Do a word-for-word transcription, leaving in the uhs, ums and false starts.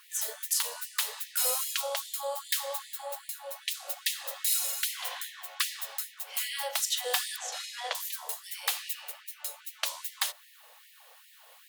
It's just a breath away.